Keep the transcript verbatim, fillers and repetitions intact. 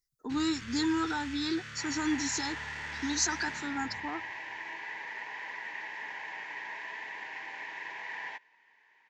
rue d'Émeraville, soixante-dix-sept mille cent quatre-vingt-trois.